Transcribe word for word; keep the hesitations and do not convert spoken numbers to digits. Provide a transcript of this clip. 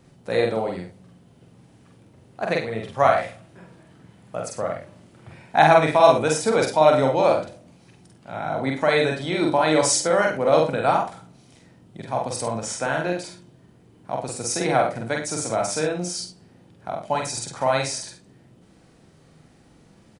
They adore you. I think we need to pray. Let's pray. Our Heavenly Father, this too is part of your word. Uh, we pray that you, by your Spirit, would open it up. You'd help us to understand it. Help us to see how it convicts us of our sins, how it points us to Christ.